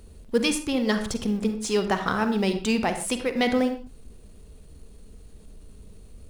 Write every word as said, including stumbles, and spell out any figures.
Will this be enough to convince you of the harm you may do by secret meddling?